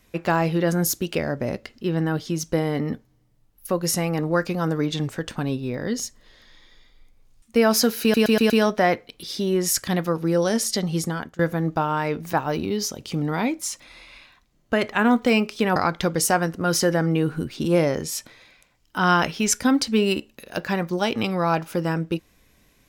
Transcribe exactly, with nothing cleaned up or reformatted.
a guy who doesn't speak Arabic, even though he's been focusing and working on the region for twenty years. They also feel, feel, feel that he's kind of a realist and he's not driven by values like human rights. But I don't think, you know, October seventh, most of them knew who he is. Uh, he's come to be a kind of lightning rod for them. Be-